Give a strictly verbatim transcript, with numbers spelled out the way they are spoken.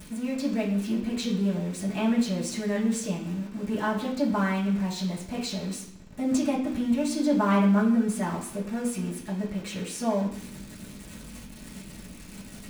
is here to bring a few picture dealers and amateurs to an understanding with the object of buying impressionist pictures, then to get the painters to divide among themselves the proceeds of the pictures sold.